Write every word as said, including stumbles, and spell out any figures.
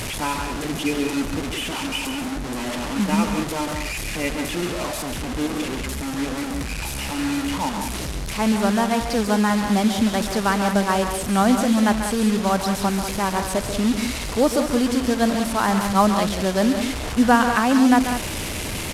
Stahlregion, politische Anschauungen und so weiter. Und darunter fällt natürlich auch das Verbot der Registrierung von Frauen. Keine Sonderrechte, sondern Menschenrechte waren ja bereits neunzehnhundertzehn die Worte von Clara Zetkin, große Politikerin und vor allem Frauenrechtlerin. Über hundert